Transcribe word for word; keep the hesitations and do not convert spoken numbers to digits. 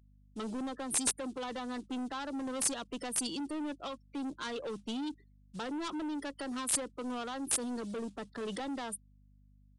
Menggunakan sistem peladangan pintar menerusi aplikasi Internet of Things I O T banyak meningkatkan hasil pengeluaran sehingga berlipat kali ganda.